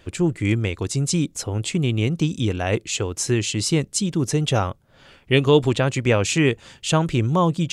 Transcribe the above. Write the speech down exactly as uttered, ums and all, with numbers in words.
有助于美国经济从去年年底以来首次实现季度增长。人口普查局表示，商品贸易